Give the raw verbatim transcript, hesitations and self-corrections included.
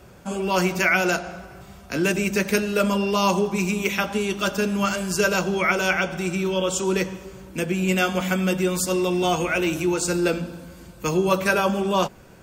الله تعالى الذي تكلم الله به حقيقة وأنزله على عبده ورسوله نبينا محمد صلى الله عليه وسلم، فهو كلام الله